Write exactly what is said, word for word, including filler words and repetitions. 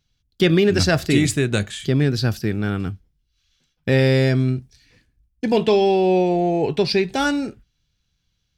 Και μείνετε να, σε αυτή. Και είστε εντάξει. Και μείνετε σε αυτή, ναι, ναι, ναι. Ε, λοιπόν, το, το Σεϊτάν